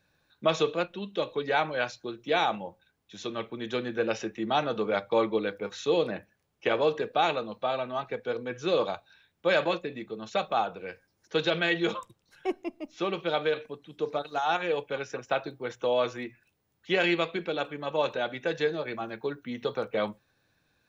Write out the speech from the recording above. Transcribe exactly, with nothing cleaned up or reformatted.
ma soprattutto accogliamo e ascoltiamo. Ci sono alcuni giorni della settimana dove accolgo le persone che a volte parlano, parlano anche per mezz'ora, poi a volte dicono: sa padre, sto già meglio solo per aver potuto parlare o per essere stato in quest'oasi. Chi arriva qui per la prima volta e abita a Genova rimane colpito perché è un